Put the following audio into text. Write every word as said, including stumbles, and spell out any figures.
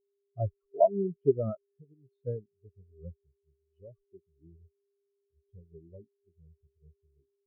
I clung to that heaven-sent bit of wreckage, exhausted and weary, until the light began to break away.